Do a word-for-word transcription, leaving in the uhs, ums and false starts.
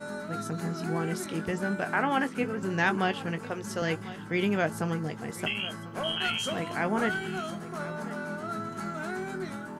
like sometimes you want escapism, but I don't want escapism that much when it comes to like reading about someone like myself. Like I want to